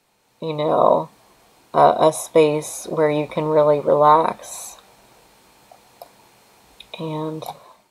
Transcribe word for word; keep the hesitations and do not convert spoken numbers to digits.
you know, a, a space where you can really relax. And